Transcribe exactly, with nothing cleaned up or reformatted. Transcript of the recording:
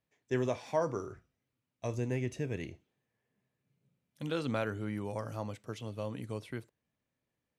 They were the harbor of the negativity. And it doesn't matter who you are, how much personal development you go through.